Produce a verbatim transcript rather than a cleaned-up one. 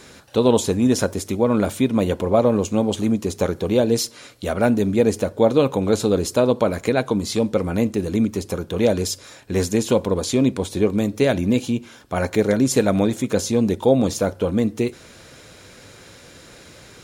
Todos los ediles atestiguaron la firma y aprobaron los nuevos límites territoriales y habrán de enviar este acuerdo al Congreso del Estado para que la Comisión Permanente de Límites Territoriales les dé su aprobación y posteriormente al INEGI para que realice la modificación de cómo está actualmente